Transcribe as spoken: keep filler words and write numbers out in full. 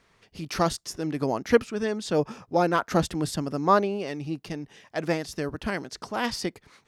He trusts them to go on trips with him, so why not trust him with some of the money, and he can advance their retirements. Classic